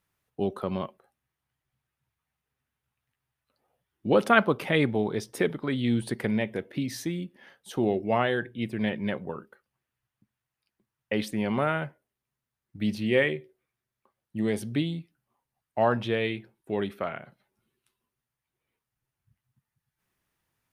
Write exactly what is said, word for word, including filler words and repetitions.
will come up. What type of cable is typically used to connect a P C to a wired Ethernet network? H D M I, V G A, U S B, R J forty-five.